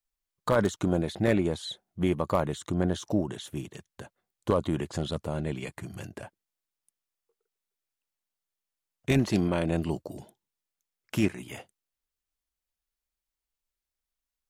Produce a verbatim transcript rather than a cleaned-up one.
kahdeskymmenesneljäs kahdeskymmeneskuudes viidettä tuhatyhdeksänsataaneljäkymmentä. Ensimmäinen luku. Kirje.